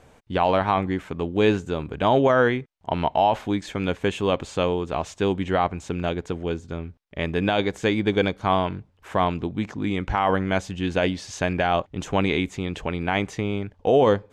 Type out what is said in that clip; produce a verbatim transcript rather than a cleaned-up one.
Y'all are hungry for the wisdom, but don't worry. On my off weeks from the official episodes, I'll still be dropping some nuggets of wisdom. And the nuggets are either going to come from the weekly empowering messages I used to send out in twenty eighteen and twenty nineteen, or